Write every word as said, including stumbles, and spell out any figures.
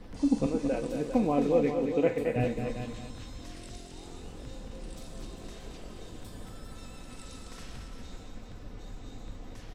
¿Cómo conoces algo? Es como algo de cultura general.